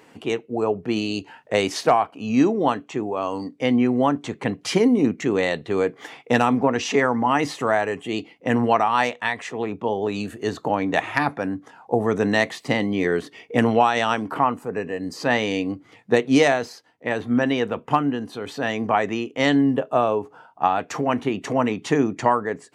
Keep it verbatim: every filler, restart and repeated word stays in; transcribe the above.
It will be a stock you want to own and you want to continue to add to it. And I'm going to share my strategy and what I actually believe is going to happen over the next ten years and why I'm confident in saying that, yes, as many of the pundits are saying, by the end of uh, twenty twenty-two, targets